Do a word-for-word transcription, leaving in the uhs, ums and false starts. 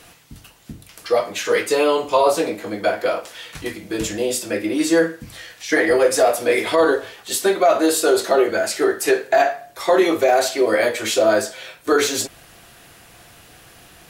Dropping straight down, pausing, and coming back up. You can bend your knees to make it easier, straighten your legs out to make it harder. Just think about this though as cardiovascular tip at cardiovascular exercise versus